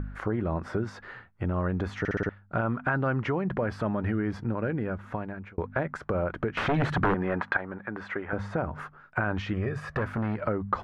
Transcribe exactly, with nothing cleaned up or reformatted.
freelancers in our industry. Um, and I'm joined by someone who is not only a financial expert, but she used to be in the entertainment industry herself. And she is Stephanie O'Connor.